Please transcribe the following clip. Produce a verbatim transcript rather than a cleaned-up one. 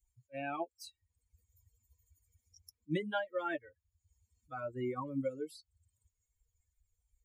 about Midnight Rider by the Allman Brothers.